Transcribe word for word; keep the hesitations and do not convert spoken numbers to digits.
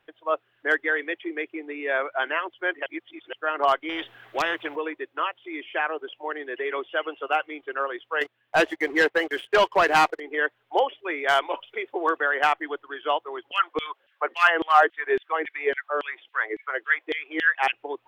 Mayor Gary Mitchie making the uh, announcement. You'd see some groundhog geese. Wyerton Willie did not see his shadow this morning at eight oh seven, so that means an early spring. As you can hear, things are still quite happening here. Mostly, uh, most people were very happy with the result. There was one boo, but by and large, it is going to be an early spring. It's been a great day here at both